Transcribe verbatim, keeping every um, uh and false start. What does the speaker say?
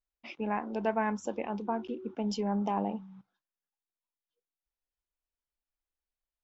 chwilę dodawałam sobie odwagi i pędziłam dalej.